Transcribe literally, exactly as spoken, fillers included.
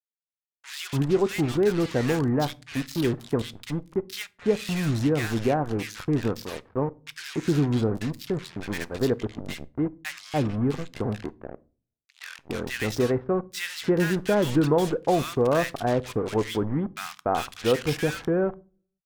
Vous y retrouverez notamment l'article scientifique qui a plusieurs égards très intéressants et que je vous invite, si vous en avez la possibilité, à lire dans le détail. Ce qui est intéressant, ces résultats demandent encore à être reproduits par d'autres chercheurs